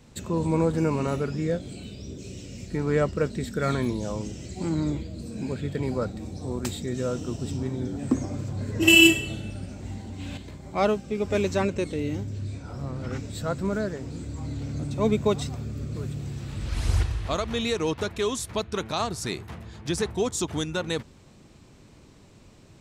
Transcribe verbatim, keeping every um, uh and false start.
इसको मनोज ने मना कर दिया कि भैया आप प्रैक्टिस कराने नहीं आओगे, बस इतनी बात थी और इससे ज़्यादा कुछ भी नहीं हुआ। आरोपी को पहले जानते थे ये? हाँ, साथ में रह रहे। अच्छा, वो भी कोच था। और अब मिलिए रोहतक के उस पत्रकार से जिसे कोच सुखविंदर ने